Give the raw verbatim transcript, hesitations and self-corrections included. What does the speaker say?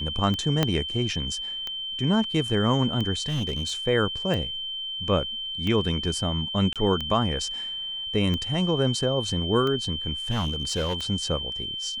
upon too many occasions, do not give their own understandings fair play, but, yielding to some untoward bias, they entangle themselves in words and confound themselves in subtleties.